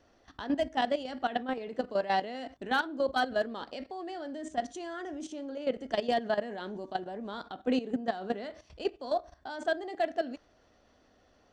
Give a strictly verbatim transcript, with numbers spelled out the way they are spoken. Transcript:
அந்த கதையை படமா எடுக்க போறாரு ராம் கோபால் வர்மா. எப்பவுமே வந்து சர்ச்சையான விஷயங்களே எடுத்து கையாள்வாரு ராம் கோபால் வர்மா. அப்படி இருந்த அவரு இப்போ சந்தன கடத்தல்